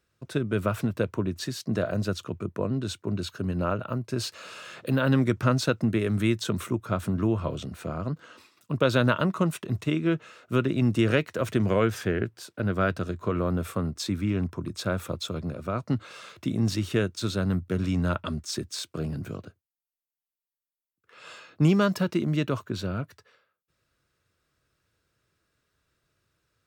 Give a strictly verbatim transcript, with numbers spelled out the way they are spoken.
bewaffneter Polizisten der Einsatzgruppe Bonn des Bundeskriminalamtes in einem gepanzerten B M W zum Flughafen Lohausen fahren, und bei seiner Ankunft in Tegel würde ihn direkt auf dem Rollfeld eine weitere Kolonne von zivilen Polizeifahrzeugen erwarten, die ihn sicher zu seinem Berliner Amtssitz bringen würde. Niemand hatte ihm jedoch gesagt,